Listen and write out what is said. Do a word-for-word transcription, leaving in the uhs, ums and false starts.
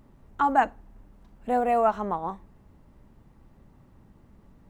เอาแบบเร็วๆอะค่ะหมอ